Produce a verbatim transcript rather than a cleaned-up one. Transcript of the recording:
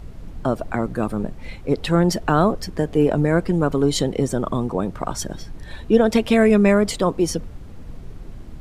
of our government. It turns out that the American Revolution is an ongoing process. You don't take care of your marriage, don't be surprised.